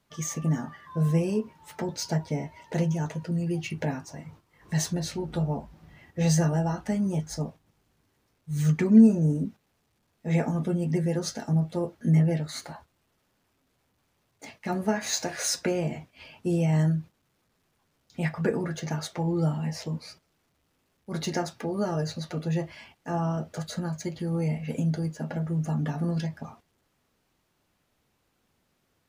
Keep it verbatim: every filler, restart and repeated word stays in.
signál. Vy v podstatě tady děláte tu největší práci ve smyslu toho, že zaleváte něco v domnění, že ono to někdy vyroste, ono to nevyroste. Kam váš vztah spěje, je jakoby určitá spoluzávislost. Určitá spoluzávislost, protože uh, to, co nacituju, je, že intuice opravdu vám dávno řekla,